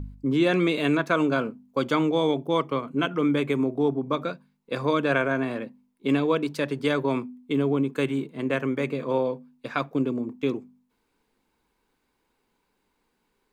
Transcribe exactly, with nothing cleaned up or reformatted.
Njiyanmi e natal ngal ko jangowo goto naɗɗo mbege mo goobu baka e hoodere ranere ina waɗi cati jeegom ina woni kadi e nder mbege o e hakkunde mum teru.